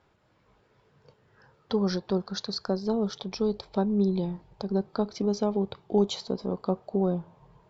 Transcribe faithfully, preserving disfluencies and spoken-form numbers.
тоже только что сказала что джой это фамилия тогда как тебя зовут отчество твое какое